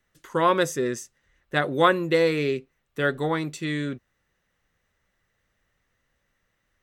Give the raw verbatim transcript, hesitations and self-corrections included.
promises that one day they're going to